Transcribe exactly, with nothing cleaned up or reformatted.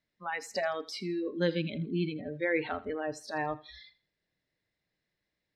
lifestyle to living and leading a very healthy lifestyle.